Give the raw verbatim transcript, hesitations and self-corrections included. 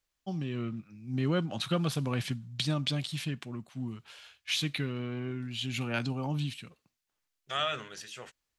Mais, euh, mais ouais, en tout cas, moi, ça m'aurait fait bien, bien kiffer pour le coup. Euh, Je sais que j'ai- j'aurais adoré en vivre, tu vois. Ah ouais, non, mais c'est sûr.